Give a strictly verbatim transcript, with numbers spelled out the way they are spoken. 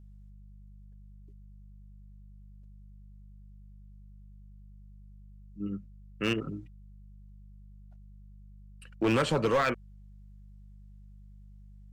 مم. مم. والمشهد الرائع